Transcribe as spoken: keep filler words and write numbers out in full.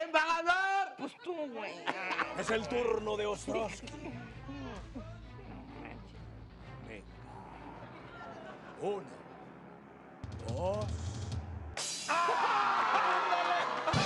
¡Embajador! Pues tú, güey. Es el turno de Ostrowski. Venga. Uno, dos... ¡Ah!